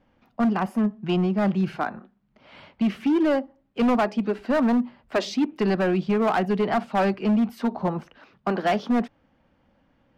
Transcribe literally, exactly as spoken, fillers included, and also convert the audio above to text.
und lassen weniger liefern. Wie viele innovative Firmen verschiebt Delivery Hero also den Erfolg in die Zukunft und rechnet